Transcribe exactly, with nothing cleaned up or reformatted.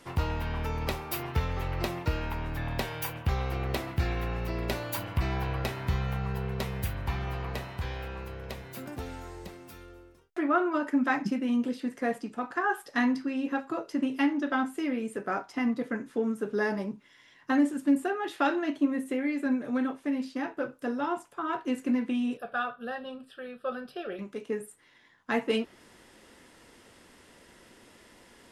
Everyone, welcome back to the English with Kirsty podcast, and we have got to the end of our series about ten different forms of learning, and this has been so much fun making this series, and we're not finished yet, but the last part is going to be about learning through volunteering, because I think